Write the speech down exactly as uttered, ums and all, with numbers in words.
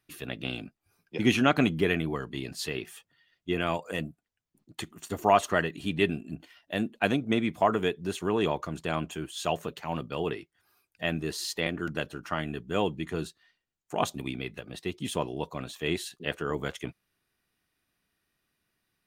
in a game yeah. because you're not going to get anywhere being safe, you know, and to, to Frost's credit, he didn't. And, and I think maybe part of it, this really all comes down to self-accountability and this standard that they're trying to build, because Frost knew he made that mistake. You saw the look on his face after Ovechkin